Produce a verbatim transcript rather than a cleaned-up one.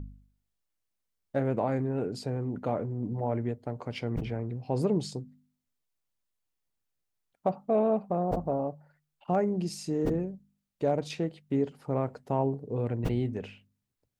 Evet, aynı senin ga- mağlubiyetten kaçamayacağın gibi. Hazır mısın? Ha ha ha ha. Hangisi gerçek bir fraktal örneğidir?